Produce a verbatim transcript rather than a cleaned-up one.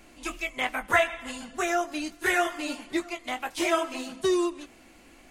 You can never break me, will me, thrill me. You can never kill me, do me.